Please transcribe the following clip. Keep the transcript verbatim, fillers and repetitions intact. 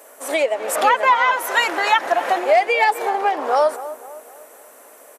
صغيرة مسكينة. هذا صغير بيقرا. يا دي أصغر منه.